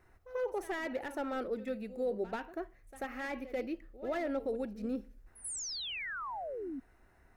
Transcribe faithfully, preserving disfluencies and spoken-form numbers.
holko saabi asaman o jogi goobo bakka sahaaji kadi wayano ko wojji ni